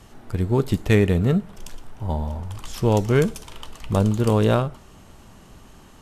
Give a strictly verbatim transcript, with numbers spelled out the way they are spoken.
그리고 디테일에는 어, 수업을 만들어야